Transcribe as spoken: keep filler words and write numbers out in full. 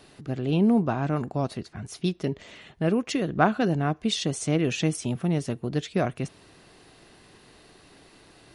U Berlinu baron Gottfried van Swieten naručio od Bacha da napiše seriju šest simfonija za gudački orkestar.